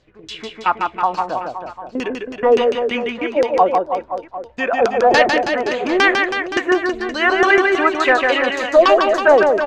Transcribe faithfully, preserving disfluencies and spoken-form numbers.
Up, up, poster. Ding, ding, ding. This is literally Twitch chat. It is so exciting.